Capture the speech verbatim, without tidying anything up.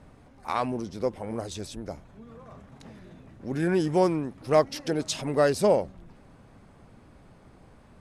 아무르지도 방문하셨습니다. 우리는 이번 군악축전에 참가해서